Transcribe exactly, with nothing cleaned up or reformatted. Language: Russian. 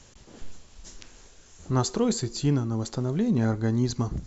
настрой сытина на восстановление организма